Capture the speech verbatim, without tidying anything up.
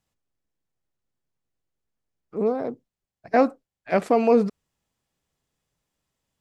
É, é o, é o famoso